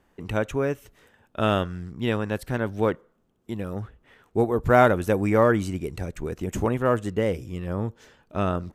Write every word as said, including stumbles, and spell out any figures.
in touch with. Um, you know, and that's kind of what, you know, what we're proud of is that we are easy to get in touch with, you know, twenty-four hours a day, you know, um,